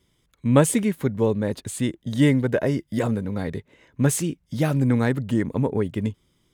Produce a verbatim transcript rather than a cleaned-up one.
ꯃꯁꯤꯒꯤ football match ꯑꯁꯤ ꯌꯦꯡꯕꯗ ꯑꯩ ꯌꯥꯝꯅ ꯅꯨꯡꯉꯥꯏꯔꯦ! ꯃꯁꯤ ꯌꯥꯝꯅ ꯅꯨꯡꯉꯥꯏꯕ ꯒꯦꯝ ꯑꯃ ꯑꯣꯏꯒꯅꯤ꯫